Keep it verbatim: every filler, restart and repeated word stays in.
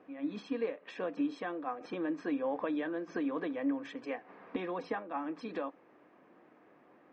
一系列涉及香港新闻自由和言论自由的严重事件，例如香港记者